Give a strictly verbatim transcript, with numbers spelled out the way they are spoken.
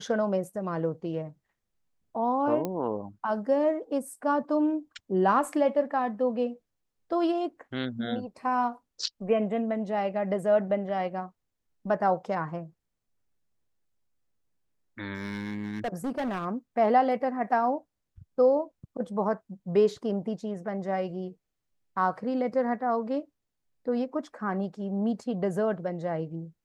क्षणों में इस्तेमाल होती है। और ओ अगर इसका तुम लास्ट लेटर काट दोगे तो ये एक हम्म हम्म मीठा व्यंजन बन जाएगा, डेजर्ट बन जाएगा। बताओ क्या है? हम्म सब्जी का नाम, पहला लेटर हटाओ तो कुछ बहुत बेशकीमती चीज बन जाएगी, आखिरी लेटर हटाओगे तो ये कुछ खाने की मीठी डेजर्ट बन जाएगी।